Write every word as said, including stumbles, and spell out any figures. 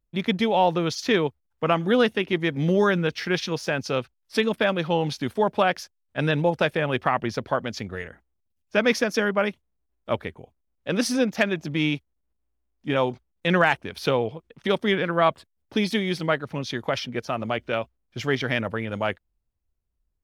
You could do all those too, but I'm really thinking of it more in the traditional sense of single family homes through fourplex and then multifamily properties, apartments and greater. Does that make sense to everybody? Okay, cool. And this is intended to be, you know, interactive. So feel free to interrupt. Please do use the microphone so your question gets on the mic though. Just raise your hand. I'll bring you the mic.